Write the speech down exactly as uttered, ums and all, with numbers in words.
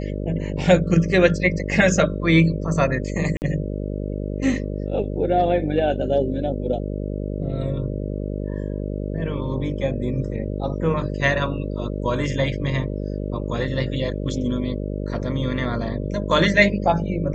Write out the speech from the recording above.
खुद के बचने के चक्कर में सबको एक फंसा देते हैं। पूरा भाई मजा आता था उसमें ना पूरा। फिर वो भी क्या दिन थे। अब तो खैर हम कॉलेज लाइफ में हैं, अब कॉलेज लाइफ भी यार कुछ दिनों में खत्म ही होने वाला है। मतलब कॉलेज लाइफ भी काफी